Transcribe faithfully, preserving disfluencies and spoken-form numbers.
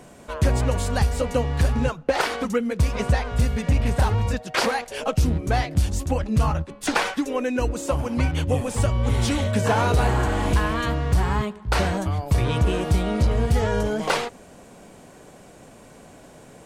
Cuts no slack, so don't cut none back. The remedy is activity, cause opposites attract. A true Mac, sporting article too. You wanna know what's up with me? Well, what's up with you? Cause I like I like the freaky things you do.